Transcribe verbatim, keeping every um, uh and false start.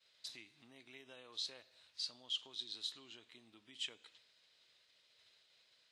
ne gledajo vse samo skozi zaslužek in dobiček,